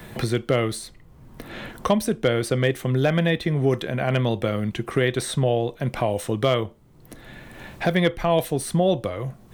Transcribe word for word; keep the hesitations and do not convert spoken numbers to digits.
Composite bows. Composite bows are made from laminating wood and animal bone to create a small and powerful bow. Having a powerful small bow